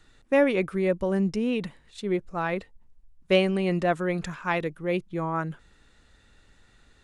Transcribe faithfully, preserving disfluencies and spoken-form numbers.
"Very agreeable indeed," she replied, vainly endeavoring to hide a great yawn.